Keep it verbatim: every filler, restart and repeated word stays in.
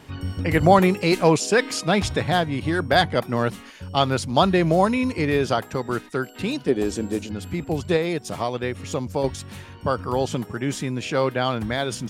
Hey, good morning, eight oh six. Nice to have you here back up north on this Monday morning. It is October thirteenth. It is Indigenous Peoples Day. It's a holiday for some folks. Parker Olson producing the show down in Madison,